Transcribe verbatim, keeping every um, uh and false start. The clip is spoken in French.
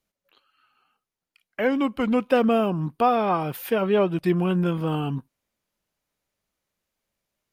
Elle ne peut notamment pas servir de témoin devant